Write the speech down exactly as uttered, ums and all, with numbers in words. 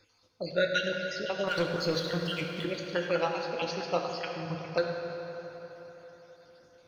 El dret judicial de les acusacions delictives tres vegades per les instal·lacions municipals.